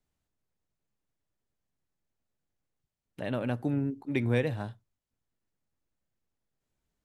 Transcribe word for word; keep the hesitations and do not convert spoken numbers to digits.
Đại Nội là cung cung đình Huế đấy hả?